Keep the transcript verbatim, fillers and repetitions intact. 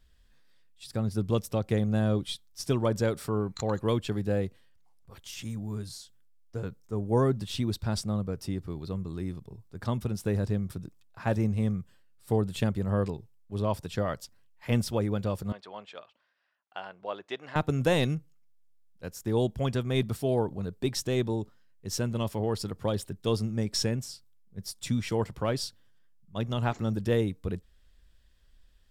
She's gone into the Bloodstock game now. She still rides out for Pádraig Roach every day. But she was... The the word that she was passing on about Tiafoe was unbelievable. The confidence they had him for the, had in him for the champion hurdle was off the charts. Hence why he went off a nine to one shot. And while it didn't happen then, that's the old point I've made before. When a big stable is sending off a horse at a price that doesn't make sense, it's too short a price. Might not happen on the day, but it